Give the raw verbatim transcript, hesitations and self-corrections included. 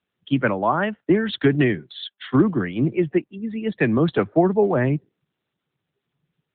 Keep it alive? There's good news. TruGreen is the easiest and most affordable way